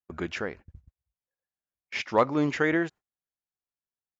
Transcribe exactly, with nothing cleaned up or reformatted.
a good trade. Struggling traders,